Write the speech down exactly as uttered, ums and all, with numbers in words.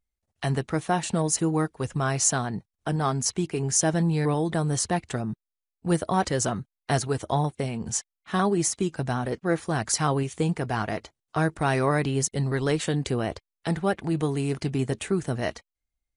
And the professionals who work with my son, a non-speaking seven-year-old on the spectrum. With autism, as with all things, how we speak about it reflects how we think about it, our priorities in relation to it, and what we believe to be the truth of it.